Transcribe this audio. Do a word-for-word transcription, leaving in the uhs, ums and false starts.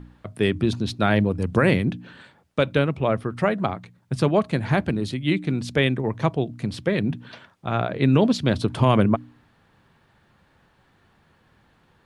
up their business name or their brand, but don't apply for a trademark. And so what can happen is that you can spend, or a couple can spend, uh, enormous amounts of time and money